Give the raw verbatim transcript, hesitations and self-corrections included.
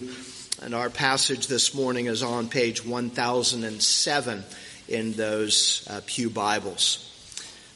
And our passage this morning is on page one thousand seven in those uh, Pew Bibles.